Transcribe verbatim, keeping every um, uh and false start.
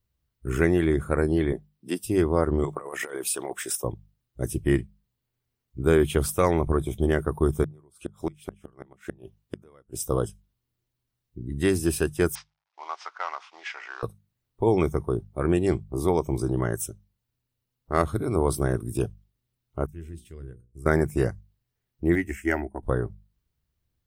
Женили и хоронили, детей в армию провожали всем обществом. А теперь... Давеча встал напротив меня какой-то нерусский хлыщ на черной машине и давай приставать. Где здесь отец? У Нацаканов Миша живет. Полный такой, армянин, золотом занимается. А хрен его знает где. Отвяжись, человек, занят я. Не видишь, яму копаю.